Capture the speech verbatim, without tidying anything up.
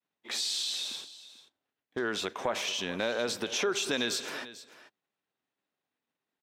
Here's a question. As the church then is